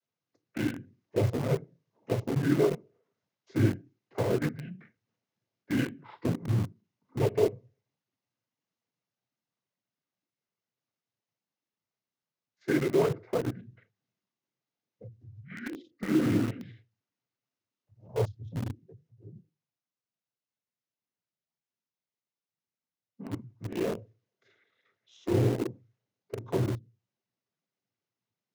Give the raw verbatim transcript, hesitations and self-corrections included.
B. Raffaele. C. Tagedieb. D. Stundenlotto. Zähle dein Tagedieb. Richtig. Ja. So, dann kommt